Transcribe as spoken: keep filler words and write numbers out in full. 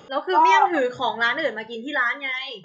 แล้วคือเมี่ยงถือของร้านอื่นมากินที่ร้านไง